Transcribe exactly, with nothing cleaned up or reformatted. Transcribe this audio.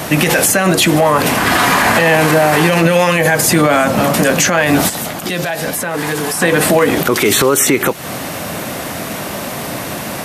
You get that sound that you want, and uh, you don't no longer have to uh, you know, try and get back to that sound because it will save it for you. Okay, so let's see a couple.